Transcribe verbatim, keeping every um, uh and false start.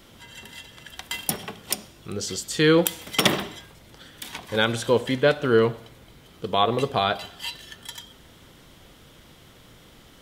And this is two. And I'm just gonna feed that through the bottom of the pot.